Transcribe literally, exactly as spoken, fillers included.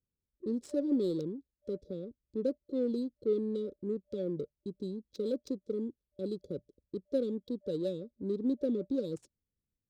उत्सवमेलं तथा पिडक्कोळ्ळि कोन्न नूत्ताण्ड् इति चलच्चित्रम् अलिखत् उत्तरं तु तया निर्मितमपि आसीत्।